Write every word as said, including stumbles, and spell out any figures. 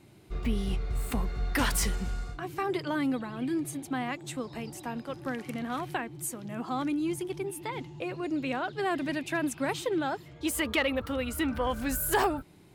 Be forgotten. I found it lying around, and since my actual paint stand got broken in half, I saw no harm in using it instead. It wouldn't be art without a bit of transgression, love. You said getting the police involved was so